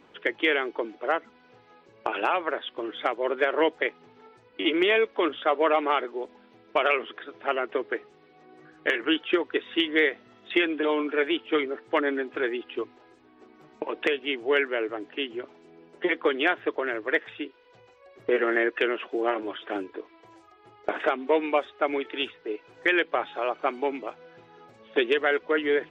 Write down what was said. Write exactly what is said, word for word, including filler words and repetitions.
los que quieran comprar, palabras con sabor de arrope y miel con sabor amargo para los que están a tope. El bicho que sigue siendo un redicho y nos pone en entredicho. Otegi vuelve al banquillo. Qué coñazo con el Brexit, pero en el que nos jugamos tanto. La zambomba está muy triste. ¿Qué le pasa a la zambomba? Se lleva el cuello de